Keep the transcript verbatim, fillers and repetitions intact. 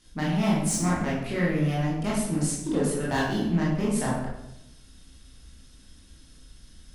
My hands smart like purity, and I guess the mosquitoes have about eaten my face up.